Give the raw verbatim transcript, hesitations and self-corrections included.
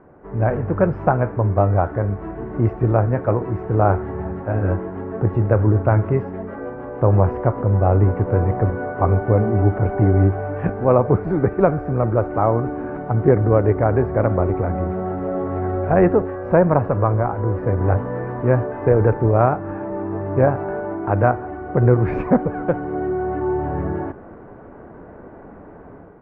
Nah itu kan sangat membanggakan, istilahnya kalau istilah eh, pecinta bulu tangkis, Thomas Cup kembali katanya ke pangkuan Ibu Pertiwi. Walaupun sudah hilang sembilan belas tahun, hampir dua dekade, sekarang balik lagi. Nah itu saya merasa bangga, aduh saya bilang, ya saya udah tua, ya ada penerusnya.